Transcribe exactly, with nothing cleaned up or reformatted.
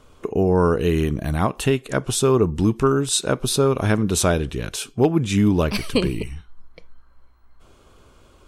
or a, an outtake episode, a bloopers episode? I haven't decided yet. What would you like it to be?